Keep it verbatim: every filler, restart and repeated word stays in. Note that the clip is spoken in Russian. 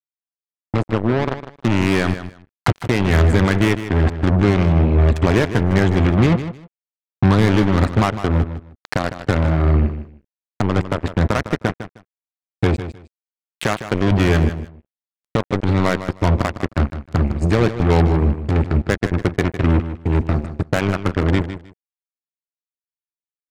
разговор и общение, взаимодействие с любым человеком, между людьми мы любим рассматривать как э, самодостаточная практика. То есть часто люди, что подразумевает под словом практика, там, сделать йогу, или там, поехать на потерпеть, или там, специально поговорить